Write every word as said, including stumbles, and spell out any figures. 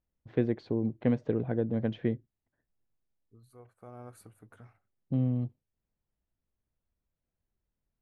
فيزيكس وكيمستري والحاجات دي ما كانش فيه. بالظبط، انا نفس الفكرة. امم